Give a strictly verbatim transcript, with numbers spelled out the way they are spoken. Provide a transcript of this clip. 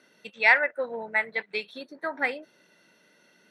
थी यार मेरे को वो मैंने जब देखी थी तो भाई